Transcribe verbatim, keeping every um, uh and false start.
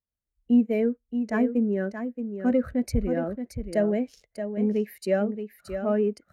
I ddew, i dau finiog, coriwch naturiol, dywyll, enghreifftiol, choed,